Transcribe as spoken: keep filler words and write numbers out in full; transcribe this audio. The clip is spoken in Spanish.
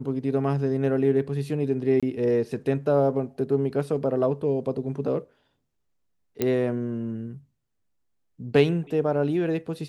un poquitito más de dinero a libre disposición y tendría eh, setenta, ponte tú en mi caso, para el auto o para tu computador. em, veinte para libre disposición